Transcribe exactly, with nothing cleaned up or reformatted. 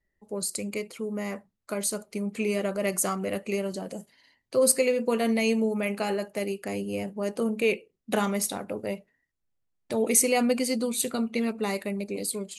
Posting के through मैं कर सकती हूँ क्लियर, अगर एग्जाम मेरा क्लियर हो जाता है। तो उसके लिए भी बोला नई मूवमेंट का अलग तरीका ही है वो है, तो उनके ड्रामे स्टार्ट हो गए। तो इसीलिए अब मैं किसी दूसरी कंपनी में अप्लाई करने के लिए सोच